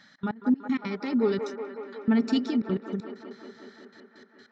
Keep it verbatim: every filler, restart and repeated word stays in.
মানে তুমি হ্যাঁ, এটাই বলেছ। মানে ঠিকই বলেছ।